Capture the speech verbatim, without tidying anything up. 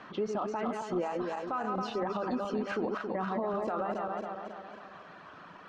只小番茄放进去，然后一起煮，然后搅拌搅拌。